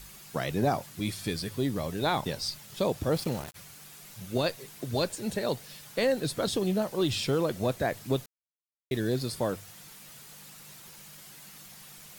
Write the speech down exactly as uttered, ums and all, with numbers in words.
write it out. We physically wrote it out. Yes. So personalize what what's entailed, and especially when you're not really sure like what that what is as far as